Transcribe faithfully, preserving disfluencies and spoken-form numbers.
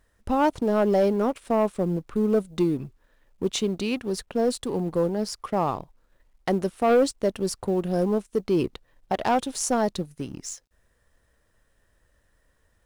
path now lay not far from the Pool of Doom, which indeed was close to Umgona's kraal, and the forest that was called Home of the Dead, but out of sight of these.